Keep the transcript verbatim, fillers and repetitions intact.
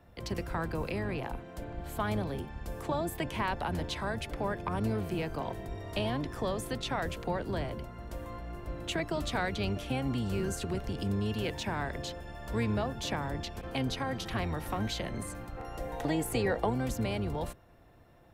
to the cargo area. Finally, close the cap on the charge port on your vehicle and close the charge port lid. Trickle charging can be used with the immediate charge, remote charge, and charge timer functions. Please see your owner's manual